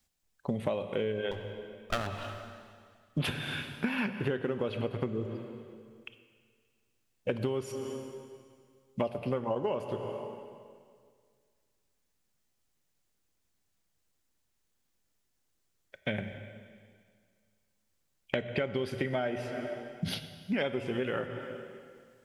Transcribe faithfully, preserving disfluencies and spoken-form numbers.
Como fala? É. Ah. Pior que eu não gosto de batata doce. É doce. Batata normal eu gosto. É. É porque a doce tem mais. É, a doce é melhor.